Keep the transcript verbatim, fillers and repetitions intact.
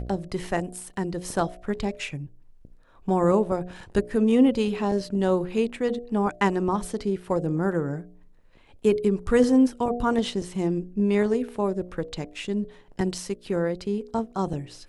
of defense and of self-protection. Moreover, the community has no hatred nor animosity for the murderer. It imprisons or punishes him merely for the protection and security of others.